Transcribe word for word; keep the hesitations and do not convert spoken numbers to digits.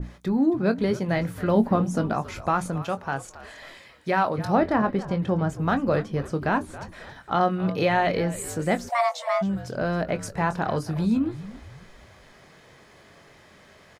du wirklich in deinen Flow kommst und auch Spaß im Job hast. Ja, und heute habe ich den Thomas Mangold hier zu Gast. Ähm, er ist Selbstmanagement-Experte aus Wien.